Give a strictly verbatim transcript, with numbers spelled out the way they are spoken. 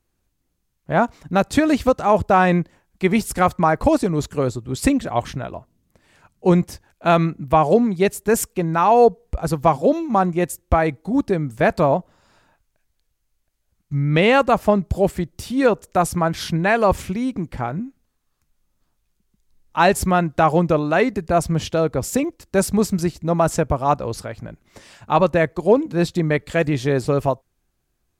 Ja? Natürlich wird auch dein Gewichtskraft mal Cosinus größer, du sinkst auch schneller. Und ähm, warum jetzt das genau, also warum man jetzt bei gutem Wetter mehr davon profitiert, dass man schneller fliegen kann, als man darunter leidet, dass man stärker sinkt, das muss man sich nochmal separat ausrechnen. Aber der Grund, das ist die McCreddysche Solfat